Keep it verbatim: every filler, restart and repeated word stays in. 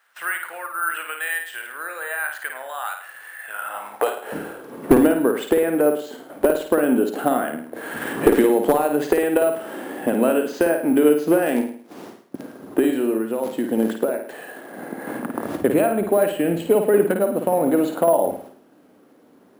Three quarters of an inch is really asking a lot. Um, but remember, stand-up's best friend is time. If you'll apply the stand-up and let it set and do its thing, these are the results you can expect. If you have any questions, feel free to pick up the phone and give us a call.